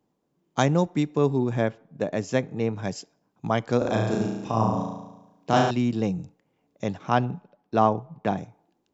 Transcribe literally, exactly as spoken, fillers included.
I know people who have the exact name as Michael Anthony Palmer Tan Lee Leng and Han Lao Da